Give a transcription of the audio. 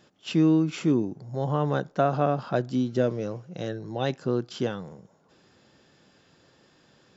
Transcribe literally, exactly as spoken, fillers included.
Zhu Xu, Mohamed Taha Haji Jamil and Michael Chiang